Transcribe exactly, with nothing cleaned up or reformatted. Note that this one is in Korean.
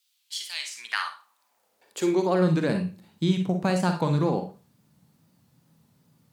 시사했습니다. 중국 언론들은 이 폭발 사건으로